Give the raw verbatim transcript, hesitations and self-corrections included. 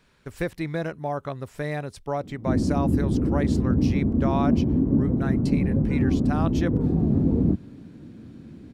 The fifty minute mark on The Fan. It's brought to you by South Hills Chrysler Jeep Dodge, Route nineteen in Peters Township.